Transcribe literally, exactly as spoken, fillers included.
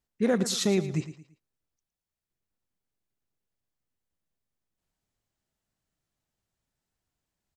ايه لعبة الشايب دي؟